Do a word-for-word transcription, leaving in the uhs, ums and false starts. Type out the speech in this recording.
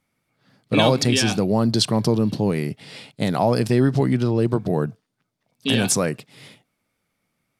But no, all it takes yeah. is the one disgruntled employee, and all if they report you to the labor board, yeah. and it's like,